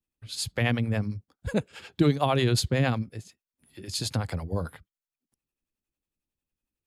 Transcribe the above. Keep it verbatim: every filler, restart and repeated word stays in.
spamming them, doing audio spam, it's, it's just not going to work.